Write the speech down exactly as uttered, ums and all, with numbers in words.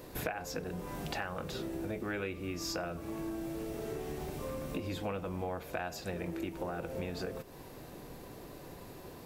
faceted talent. I think really he's uh, he's one of the more fascinating people out of music.